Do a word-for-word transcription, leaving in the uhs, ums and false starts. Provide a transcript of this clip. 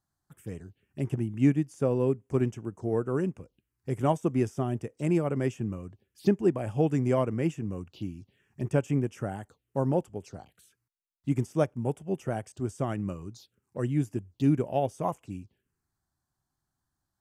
fader and can be muted, soloed, put into record, or input. It can also be assigned to any automation mode simply by holding the automation mode key and touching the track or multiple tracks. You can select multiple tracks to assign modes or use the Do to All soft key